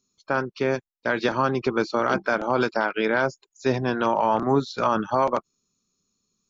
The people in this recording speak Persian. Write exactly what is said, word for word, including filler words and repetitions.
گفتند که در جهانی که به سرعت در حال تغییر است، ذهن نوآموز آنها و